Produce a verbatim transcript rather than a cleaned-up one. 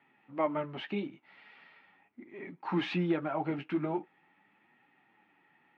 hvor man måske øh, kunne sige, jamen okay, hvis du lå